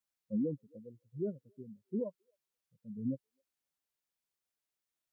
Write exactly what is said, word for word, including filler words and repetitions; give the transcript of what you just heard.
ביום שתבוא לשחזר, אתה תהיה בטוח, אתה באמת